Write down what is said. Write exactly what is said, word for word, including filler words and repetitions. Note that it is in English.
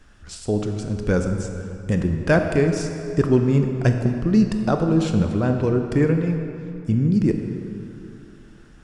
soldiers and peasants, and in that case, it will mean a complete abolition of landlord tyranny immediately.